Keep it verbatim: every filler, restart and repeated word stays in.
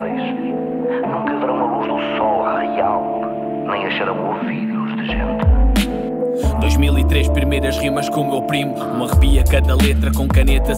Nunca verão a luz do sol real, nem acharão ouvidos de gente. dois mil e três, primeiras rimas com o meu primo. Um arrepia cada letra com caneta